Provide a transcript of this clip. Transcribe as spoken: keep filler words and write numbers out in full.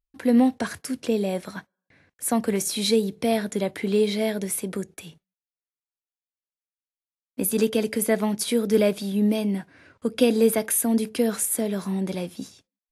amplement par toutes les lèvres, sans que le sujet y perde la plus légère de ses beautés. Mais il est quelques aventures de la vie humaine auxquelles les accents du cœur seuls rendent la vie.